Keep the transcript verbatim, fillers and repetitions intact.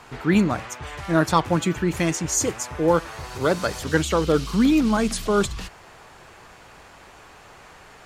green lights. In our top one, two, three fantasy sits or red lights. We're going to start with our green lights first.